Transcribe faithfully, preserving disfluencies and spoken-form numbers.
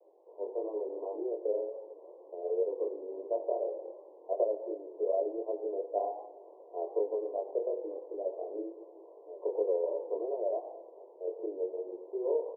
本当の今見えて喜びに満たされ新しい道を歩み始めた高校の学生たちの姿に心を込めながら信玄の道を